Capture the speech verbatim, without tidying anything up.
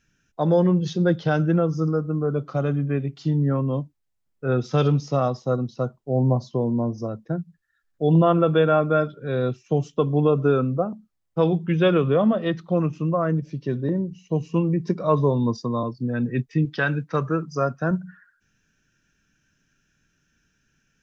Ama onun dışında kendini hazırladığım böyle karabiberi, kimyonu, e, sarımsağı, sarımsak olmazsa olmaz zaten. Onlarla beraber e, sosta buladığında tavuk güzel oluyor ama et konusunda aynı fikirdeyim. Sosun bir tık az olması lazım. Yani etin kendi tadı zaten